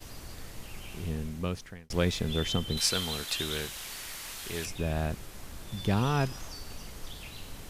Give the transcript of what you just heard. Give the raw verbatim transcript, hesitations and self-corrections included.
in most translations, or something similar to it, is that God